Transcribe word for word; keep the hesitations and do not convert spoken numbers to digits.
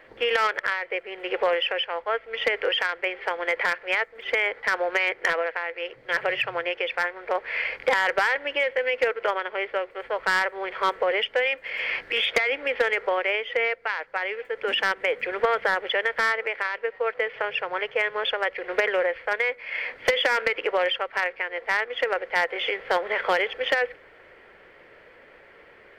گیلان، اردبیل دیگه بارشاش آغاز میشه. دوشنبه این سامانه تقویت میشه، تمام نوار غربی نوار شمالی کشورمون رو در بر میگیره. ضمن که رو دامنه‌های زاگرس و غرب و اینها هم بارش داریم. بیشترین میزان بارش برف برای روز دوشنبه جنوب آذربایجان غربی، غرب کردستان، شمال کرمانشاه و جنوب لرستان. سه شنبه دیگه بارش‌ها پراکنده‌تر میشه و به تدریج این سامانه خارج میشه از